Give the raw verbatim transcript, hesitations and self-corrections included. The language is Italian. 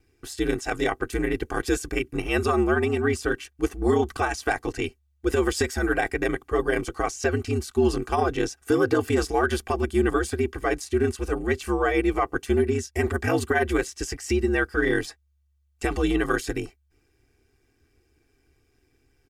Students have the opportunity to participate in hands-on learning and research with world-class faculty. With over six hundred academic programs across seventeen schools and colleges, Philadelphia's largest public university provides students with a rich variety of opportunities and propels graduates to succeed in their careers. Temple University.